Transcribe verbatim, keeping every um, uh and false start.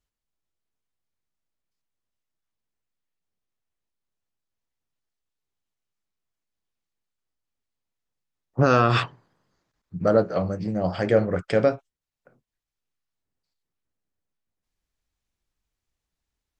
آه، بلد أو مدينة أو حاجة مركبة.